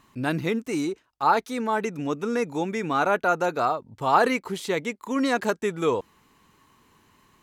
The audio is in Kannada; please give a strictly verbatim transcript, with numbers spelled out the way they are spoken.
ನನ್ ಹೆಂಡ್ತಿ ಆಕಿ ಮಾಡಿದ್ ಮೊದಲ್ನೇ ಗೊಂಬಿ ಮಾರಾಟ್ ಆದಾಗ ಭಾರಿ ಖುಷ್ಯಾಗಿ ಕುಣ್ಯಾಕ್ ಹತ್ತಿದ್ಲು.